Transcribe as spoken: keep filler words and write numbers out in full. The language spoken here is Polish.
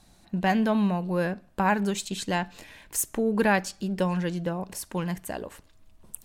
będą mogły bardzo ściśle współgrać i dążyć do wspólnych celów.